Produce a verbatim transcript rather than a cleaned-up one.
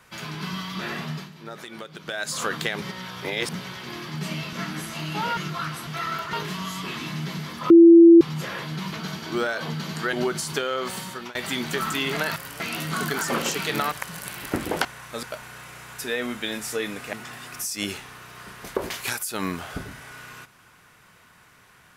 Nothing but the best for Cam. That redwood stove from nineteen fifty. Cooking some chicken on. Today we've been insulating the cabin. You can see we got some